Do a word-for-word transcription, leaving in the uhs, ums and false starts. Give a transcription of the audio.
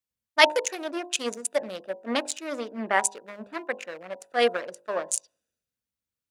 Like the trinity of cheeses that make it, the mixture is eaten best at room temperature when its flavor is fullest.